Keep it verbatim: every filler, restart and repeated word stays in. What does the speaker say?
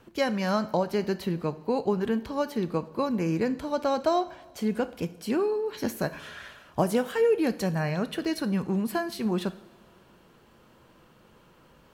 함께하면 어제도 즐겁고 오늘은 더 즐겁고 내일은 더 더 더 즐겁겠죠 하셨어요. 어제 화요일이었잖아요. 초대 손님 웅산 씨 모셨